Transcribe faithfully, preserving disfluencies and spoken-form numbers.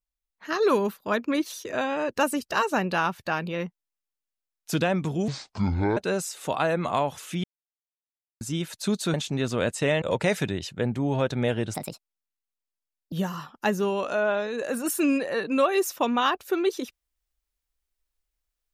Hallo, freut mich, äh, dass ich da sein darf, Daniel. Zu deinem Beruf gehört es vor allem auch viel intensiv zuzuhören, Menschen dir so erzählen, okay für dich, wenn du heute mehr redest als ich. Ja, also äh, es ist ein äh, neues Format für mich. Ich